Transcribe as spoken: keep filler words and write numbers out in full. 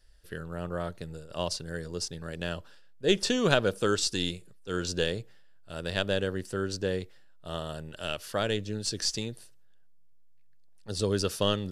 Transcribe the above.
if you're in Round Rock and the Austin area listening right now, they too have a Thirsty Thursday. Uh, they have that every Thursday on uh, Friday, June sixteenth. It's always a fun